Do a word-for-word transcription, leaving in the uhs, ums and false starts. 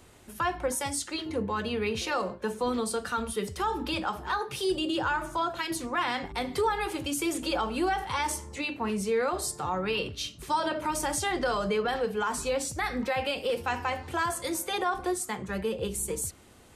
five percent screen-to-body ratio. The phone also comes with twelve gig of L P D D R four times RAM and two hundred fifty-six gig of U F S three point oh storage. For the processor though, they went with last year's Snapdragon eight fifty-five Plus instead of the Snapdragon eight sixty.